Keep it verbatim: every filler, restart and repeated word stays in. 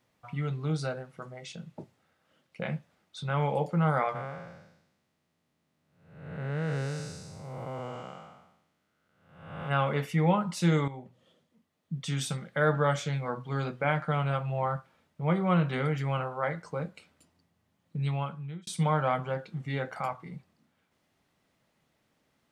you would lose that information. Okay, so now we'll open our object. Now if you want to do some airbrushing or blur the background out more, then what you want to do is you want to right click and you want new smart object via copy.